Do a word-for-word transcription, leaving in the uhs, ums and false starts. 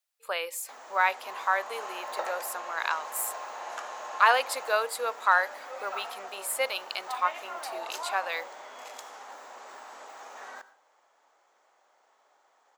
place where I can hardly leave to go somewhere else. I like to go to a park where we can be sitting and talking to each other.